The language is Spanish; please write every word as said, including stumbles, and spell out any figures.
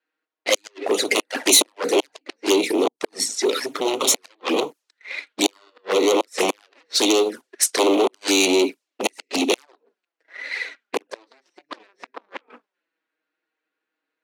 hay un curso que es capísimo matemáticas, y yo dije, no, pues yo así como un pasatiempo, ¿no? Y yo, digamos, en eso yo estoy muy desequilibrado.